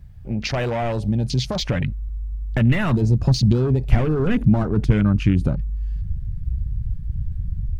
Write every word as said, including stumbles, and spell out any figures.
Trey Lyles minutes is frustrating. And now there's a possibility that Kelly Olynyk might return on Tuesday.